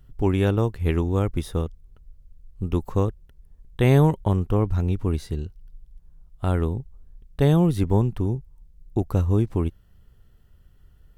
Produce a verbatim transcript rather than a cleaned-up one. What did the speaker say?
পৰিয়ালক হেৰুওৱাৰ পিছত দুখত তেওঁৰ অন্তৰ ভাঙি পৰিছিল আৰু তেওঁৰ জীৱনটো উকা হৈ পৰিছিল।